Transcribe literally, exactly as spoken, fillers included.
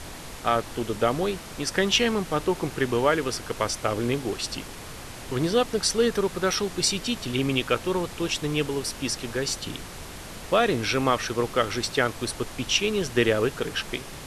а оттуда домой нескончаемым потоком прибывали высокопоставленные гости. Внезапно к Слейтеру подошел посетитель, имени которого точно не было в списке гостей. Парень, сжимавший в руках жестянку из-под печенья с дырявой крышкой.